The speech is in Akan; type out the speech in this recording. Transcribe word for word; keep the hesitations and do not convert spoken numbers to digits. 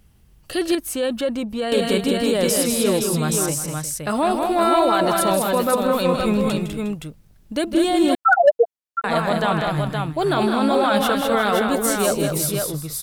K G T adwadibea adwadibea suye Kumase. Ehon kwa wa de tonfo bebro impimdu. Da bia ni ehodam. Wona mhono wa ahwefora obitia obisu.